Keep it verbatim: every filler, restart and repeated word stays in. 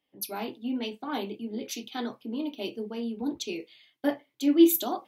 right? You may find that you literally cannot communicate the way you want to. But do we stop?